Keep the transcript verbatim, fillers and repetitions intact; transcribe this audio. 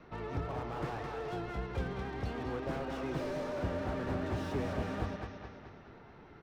You are my life, and without you, I'm an empty shell.